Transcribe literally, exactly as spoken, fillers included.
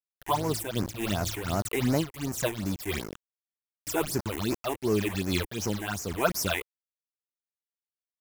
Apollo seventeen astronauts in nineteen seventy-two, subsequently uploaded to the official NASA website.